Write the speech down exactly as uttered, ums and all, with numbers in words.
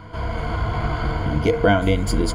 You get round into this